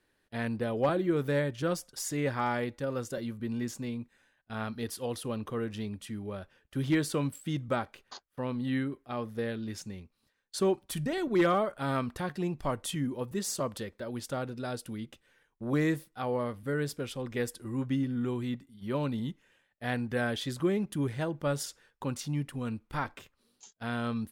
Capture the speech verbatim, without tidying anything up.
And uh, while you're there, just say hi. Tell us that you've been listening. Um, it's also encouraging to uh, to hear some feedback from you out there listening. So today we are um, tackling part two of this subject that we started last week with our very special guest, Ruby Lohid Yoni. And uh, she's going to help us continue to unpack um,